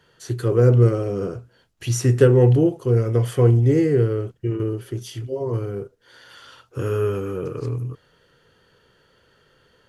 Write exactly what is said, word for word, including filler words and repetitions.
C'est quand même. euh, Puis c'est tellement beau quand un enfant est né euh, que, effectivement. euh, euh,